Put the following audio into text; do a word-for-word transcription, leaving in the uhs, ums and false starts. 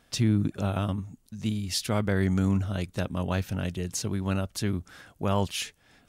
to um, the Strawberry Moon hike that my wife and I did. So we went up to Welch